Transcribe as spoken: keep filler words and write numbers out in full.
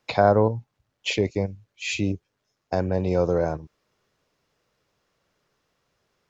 cattle, chicken, sheep, and many other animals.